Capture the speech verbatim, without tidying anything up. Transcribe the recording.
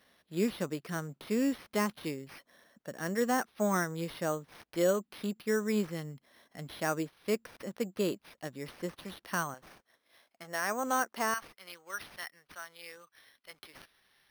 you shall become two statues, but under that form you shall still keep your reason, and shall be fixed at the gates of your sister's palace. And I will not pass any worse sentence on you than to